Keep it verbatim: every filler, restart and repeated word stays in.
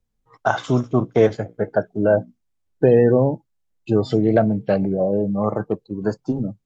Azul turquesa, espectacular. Pero yo soy de la mentalidad de no repetir destino.